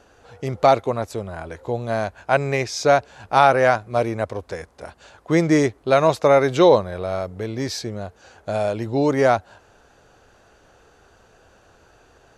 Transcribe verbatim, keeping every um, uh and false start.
in parco nazionale con annessa area marina protetta. Quindi la nostra regione, la bellissima eh, Liguria,